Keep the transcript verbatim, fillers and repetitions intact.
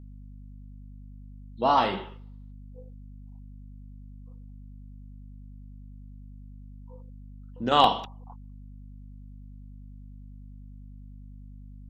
Vai. No.